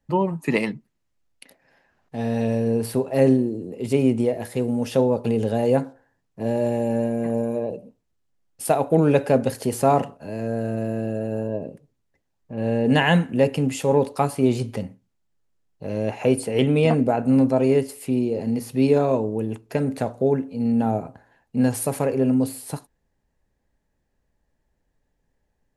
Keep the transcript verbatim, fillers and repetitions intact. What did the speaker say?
دور في العلم. آه سؤال جيد يا أخي ومشوق للغاية. آه سأقول لك باختصار، آه آه نعم، لكن بشروط قاسية جدا. آه حيث علميا بعض النظريات في النسبية والكم تقول إن إن السفر إلى المستقبل